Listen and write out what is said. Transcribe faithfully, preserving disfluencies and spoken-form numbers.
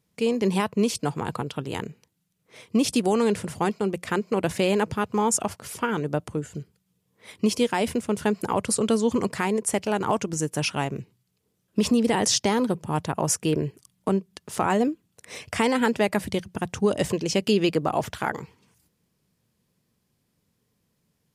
gehen, den Herd nicht nochmal kontrollieren. Nicht die Wohnungen von Freunden und Bekannten oder Ferienappartements auf Gefahren überprüfen. Nicht die Reifen von fremden Autos untersuchen und keine Zettel an Autobesitzer schreiben. Mich nie wieder als Sternreporter ausgeben. Und vor allem keine Handwerker für die Reparatur öffentlicher Gehwege beauftragen.